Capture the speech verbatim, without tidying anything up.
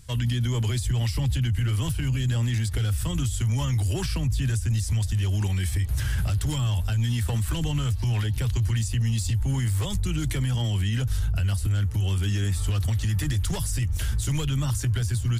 de Guédo à Bressuire en chantier depuis le vingt février dernier jusqu'à la fin de ce mois. Un gros chantier d'assainissement s'y déroule en effet. À Thouars, un uniforme flambant neuf pour les quatre policiers municipaux et vingt-deux caméras en ville. Un arsenal pour veiller sur la tranquillité des Thouarsais. Ce mois de mars est placé sous le